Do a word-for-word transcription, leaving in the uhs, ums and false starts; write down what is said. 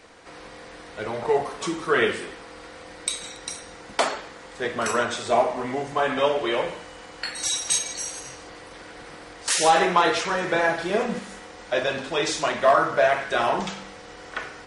I don't go too crazy. Take my wrenches out, remove my mill wheel. Sliding my tray back in, I then place my guard back down.